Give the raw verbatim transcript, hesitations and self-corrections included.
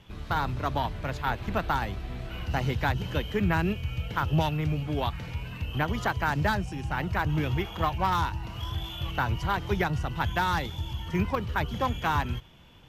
ตามระบอบประชาธิปไตยแต่เหตุการณ์ที่เกิดขึ้นนั้นหากมองในมุมบวกนักวิชาการด้านสื่อสารการเมืองวิเคราะห์ว่าต่างชาติก็ยังสัมผัสได้ถึงคนไทยที่ต้องการ